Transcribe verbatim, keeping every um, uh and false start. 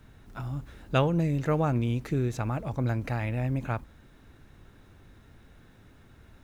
อ๋อแล้วในระหว่างนี้คือสามารถออกกำลังกายได้ไหมครับ